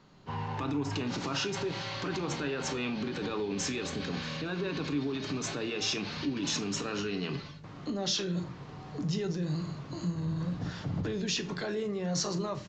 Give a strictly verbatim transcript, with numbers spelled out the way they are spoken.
Подростки-антифашисты противостоят своим бритоголовым сверстникам. Иногда это приводит к настоящим уличным сражениям. Наши деды, предыдущие поколения, осознав